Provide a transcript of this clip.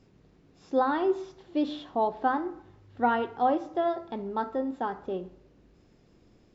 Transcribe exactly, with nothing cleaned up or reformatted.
Sliced Fish Hor Fun Fried Oyster and Mutton Satay